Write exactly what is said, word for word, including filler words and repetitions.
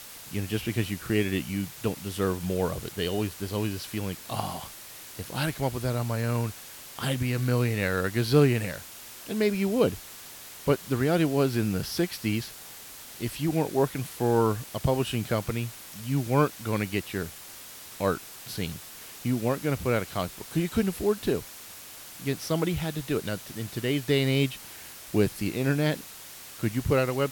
you know, just because you created it, you don't deserve more of it. They always, there's always this feeling, oh, if I had to come up with that on my own, I'd be a millionaire or a gazillionaire. And maybe you would. But the reality was, in the sixties, if you weren't working for a publishing company, you weren't going to get your art seen. You weren't going to put out a comic book because you couldn't afford to. Yet somebody had to do it. Now, in today's day and age, with the internet, could you put out a web